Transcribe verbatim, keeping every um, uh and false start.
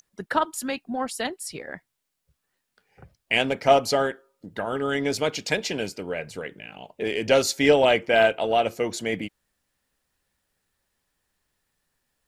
the Cubs make more sense here. And the Cubs aren't garnering as much attention as the Reds right now. It, it does feel like that a lot of folks may be